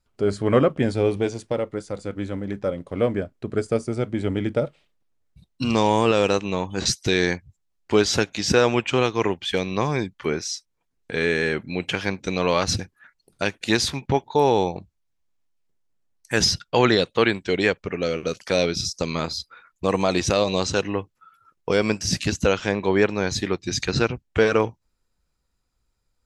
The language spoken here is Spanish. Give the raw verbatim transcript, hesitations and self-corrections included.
Entonces uno lo piensa dos veces para prestar servicio militar en Colombia. ¿Tú prestaste servicio militar? No, la verdad no. Este, pues aquí se da mucho la corrupción, ¿no? Y pues eh, mucha gente no lo hace. Aquí es un poco, es obligatorio en teoría, pero la verdad cada vez está más normalizado no hacerlo. Obviamente si quieres trabajar en gobierno y así lo tienes que hacer, pero